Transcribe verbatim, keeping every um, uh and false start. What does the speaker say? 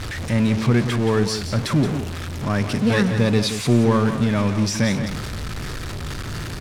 and you put it towards a tool like yeah. that, that is for, you know, these things.